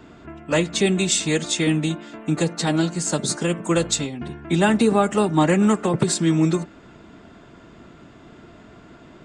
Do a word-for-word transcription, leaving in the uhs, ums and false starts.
Like చేయండి, share చేయండి, ఇంకా ఛానల్కి సబ్స్క్రైబ్ కూడా చేయండి. ఇలాంటి వాటిలో మరెన్నో టాపిక్స్ మీ ముందుకు